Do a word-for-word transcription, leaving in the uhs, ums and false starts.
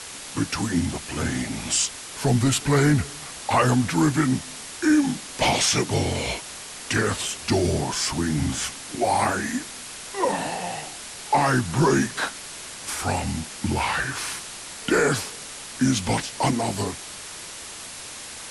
Between the planes. From this plane, I am driven impossible. Death's door swings wide. I break from life. Death is but another